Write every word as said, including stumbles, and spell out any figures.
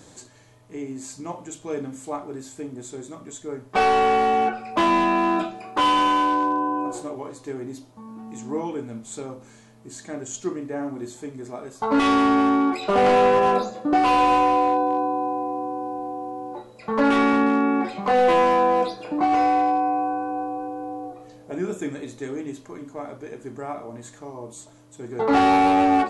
is not just playing them flat with his fingers, so he's not just going. That's not what he's doing. He's he's rolling them, so he's kind of strumming down with his fingers like this. And the other thing that he's doing is putting quite a bit of vibrato on his chords. So he goes.